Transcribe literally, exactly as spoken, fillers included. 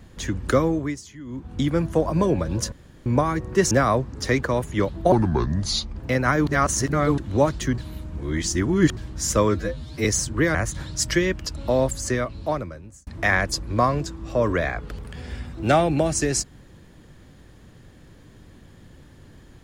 to go with you even for a moment. Might this now take off your ornaments, and I will know what to do. So the Israelites stripped off their ornaments at Mount Horeb. Now Moses